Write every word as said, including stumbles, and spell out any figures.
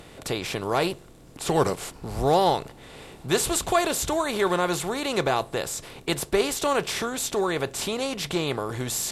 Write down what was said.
adaptation, right? Sort of. Wrong. This was quite a story here when I was reading about this. It's based on a true story of a teenage gamer whose